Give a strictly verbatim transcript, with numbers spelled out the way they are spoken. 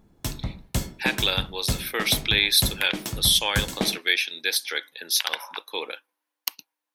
Hecla was the first place to have a soil conservation district in South Dakota.